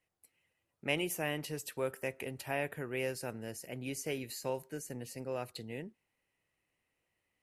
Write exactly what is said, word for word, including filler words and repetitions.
Many scientists work their entire careers on this, and you say you've solved this in a single afternoon?